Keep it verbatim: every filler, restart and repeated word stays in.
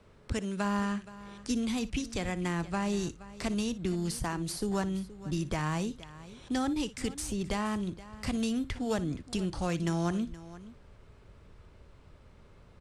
เพิ่นว่ากินให้พิจารณาไว้คะเนดูสามส่วนดีได้นอนให้คิดสี่ด้านคะนิ้งทวนจึงคอยนอน